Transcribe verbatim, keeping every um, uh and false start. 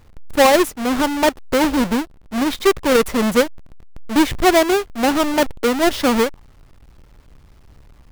ফয়েজ মোহাম্মদ তৌহিদি নিশ্চিত করেছেন যে বিস্ফোরণে মোহাম্মদ ওমর সহ